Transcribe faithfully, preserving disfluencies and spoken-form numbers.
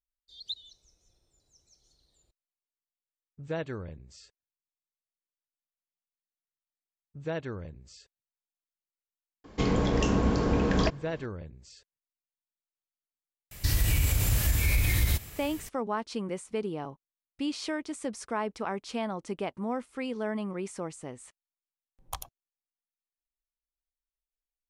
Veterans. Veterans. Veterans. Thanks for watching this video. Be sure to subscribe to our channel to get more free learning resources.